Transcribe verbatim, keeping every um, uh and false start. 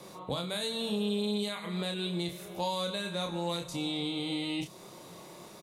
ومن يعمل مثقال ذرة